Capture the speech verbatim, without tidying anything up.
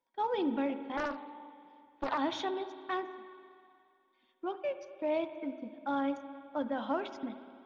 Going Barca for Asha means answer, walking straight into the eyes of the horseman.